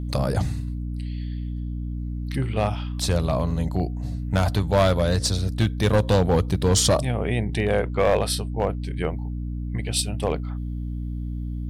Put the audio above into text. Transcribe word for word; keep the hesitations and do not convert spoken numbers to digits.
ja kyllä. Siellä on niinku nähty vaivaa ja itse asiassa Tytti Roto voitti tuossa. Joo, India Gaalassa voitti jonkun, mikä se nyt olikaan?